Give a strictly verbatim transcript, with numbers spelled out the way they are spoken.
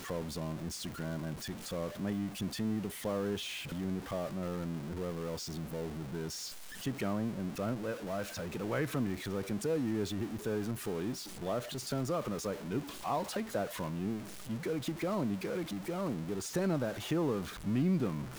probs on Instagram and TikTok. May you continue to flourish, you and your partner and whoever else is involved with this. Keep going and don't let life take it away from you, because I can tell you, as you hit your thirties and forties, life just turns up and it's like, nope, I'll take that from you. You got to keep going. You got to keep going. You got to stand on that hill of memedom